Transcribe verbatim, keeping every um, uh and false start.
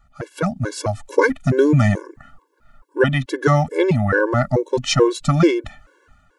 I felt myself quite a new man, ready to go anywhere my uncle chose to lead.